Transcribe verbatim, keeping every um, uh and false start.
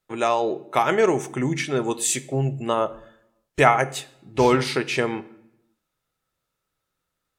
оставлял камеру включенной вот секунд на пять дольше, чем